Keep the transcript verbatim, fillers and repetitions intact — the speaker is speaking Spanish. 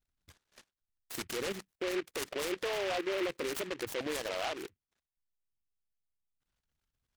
Si quieres, te, te cuento algo de la experiencia porque fue muy agradable.